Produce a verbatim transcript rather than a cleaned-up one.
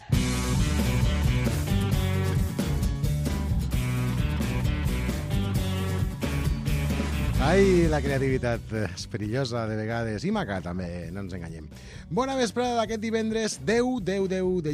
Ai, la creativitat és perillosa de vegades, i maca també, no ens enganyem. Bona vesprada d'aquest divendres deu, deu, deu de